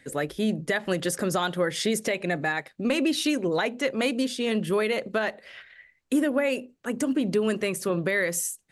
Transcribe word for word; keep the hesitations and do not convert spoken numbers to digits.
It's like he definitely just comes on to her. She's taken aback. Maybe she liked it. Maybe she enjoyed it. But either way, like, don't be doing things to embarrass